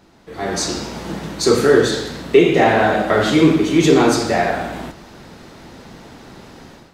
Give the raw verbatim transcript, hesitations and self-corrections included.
Privacy. So first, big data are huge amounts of data